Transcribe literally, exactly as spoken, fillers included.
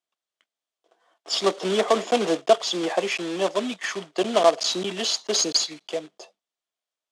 Tessneḍ-ten yiḥulfan d ddeqs n yiḥricen-nniḍen i icudden ɣer tesnilest tasenselkamt.